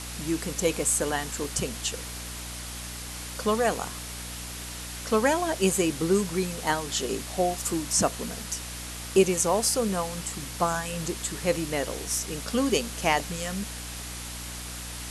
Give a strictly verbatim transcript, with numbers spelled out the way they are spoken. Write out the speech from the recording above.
You can take a cilantro tincture. Chlorella. Chlorella is a blue-green algae whole food supplement. It is also known to bind to heavy metals, including cadmium,